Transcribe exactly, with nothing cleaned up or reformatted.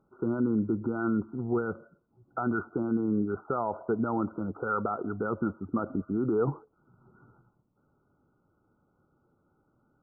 understanding begins with understanding yourself that no one's going to care about your business as much as you do.